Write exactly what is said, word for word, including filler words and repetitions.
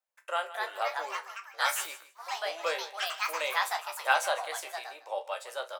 ट्रान कोल्हापूर, नाशिक, मुंबई, पुणे ह्यासारख्या सिटींनी भोंवपाचें जाता.